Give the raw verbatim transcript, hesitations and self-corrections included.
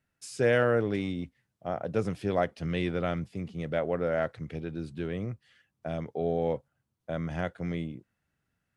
necessarily, uh, it doesn't feel like to me that I'm thinking about what are our competitors doing, um, or um, how can we